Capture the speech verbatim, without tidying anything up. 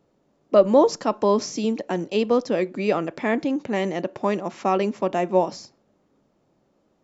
but most couples seemed unable to agree on the parenting plan at the point of filing for divorce